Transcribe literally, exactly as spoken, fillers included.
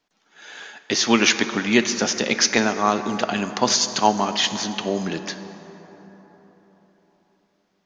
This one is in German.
Es wurde spekuliert, dass der Ex-General unter einem posttraumatischen Syndrom litt.